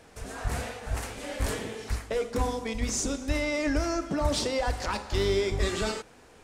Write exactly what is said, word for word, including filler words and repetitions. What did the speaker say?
Et quand minuit sonnait, le plancher a craqué. Et je...